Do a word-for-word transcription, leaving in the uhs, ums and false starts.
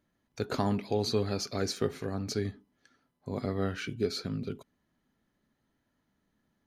The Count also has eyes for Francie, however she gives him the gold.